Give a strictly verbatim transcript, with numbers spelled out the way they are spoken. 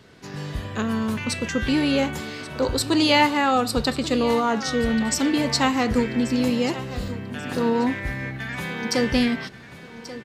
उसको छुट्टी हुई है तो उसको लिया है और सोचा कि चलो आज मौसम भी अच्छा है, धूप निकली हुई है तो चलते हैं।